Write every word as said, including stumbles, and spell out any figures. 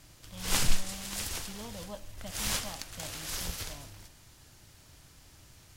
And below the word betting shop, there is this uh,